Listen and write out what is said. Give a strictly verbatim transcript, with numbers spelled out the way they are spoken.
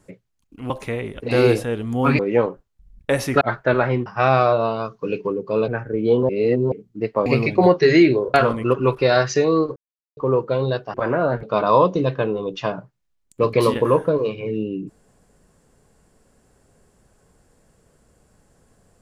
Ok, debe Sí, ser muy... porque yo, Es sí, claro, hasta las entajadas, le colocan las rellenas de, de pabellón. muy Es que bueno, como te digo, qué claro, lo, bonito. lo que hacen, colocan la tapanada, el caraota y la carne mechada. Lo que no Ya. colocan es el,